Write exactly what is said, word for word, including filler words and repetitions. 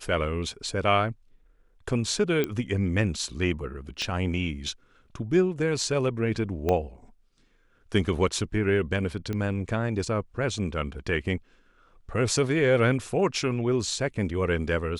"Fellows," said I, "consider the immense labor of the Chinese to build their celebrated wall. Think of what superior benefit to mankind is our present undertaking. Persevere, and fortune will second your endeavors.